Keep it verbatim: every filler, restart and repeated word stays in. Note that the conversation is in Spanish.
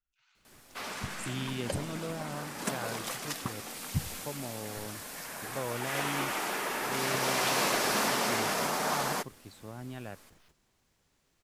Y eso no lo daban, o sea, eso se quedó como rol ahí eh, sin hacer trabajo porque eso daña la